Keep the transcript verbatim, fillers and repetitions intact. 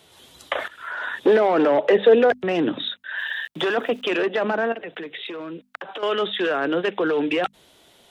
No, no, eso es lo de menos. Yo lo que quiero es llamar a la reflexión a todos los ciudadanos de Colombia